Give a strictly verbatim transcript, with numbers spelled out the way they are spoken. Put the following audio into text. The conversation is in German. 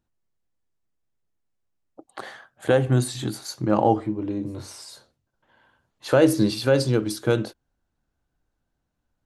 Vielleicht müsste ich es mir auch überlegen. Das, ich weiß nicht, ich weiß nicht, ob ich es könnte.